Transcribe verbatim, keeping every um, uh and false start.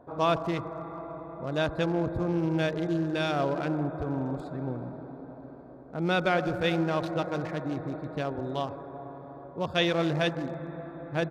قاته ولا تموتن إلا وأنتم مسلمون. أما بعد، فإن أصدق الحديث كتاب الله، وخير الهدي هدي